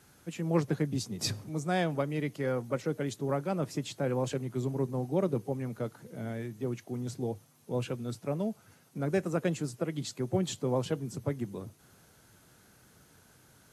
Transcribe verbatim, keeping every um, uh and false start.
Очень может их объяснить. Мы знаем, в Америке большое количество ураганов. Все читали «Волшебник изумрудного города». Помним, как э, девочку унесло в волшебную страну. Иногда это заканчивается трагически. Вы помните, что волшебница погибла?